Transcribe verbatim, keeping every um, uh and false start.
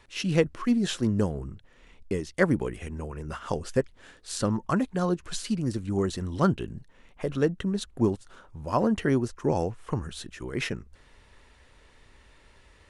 She had previously known, as everybody had known in the house, that some unacknowledged proceedings of yours in London had led to Miss Gwilt's voluntary withdrawal from her situation.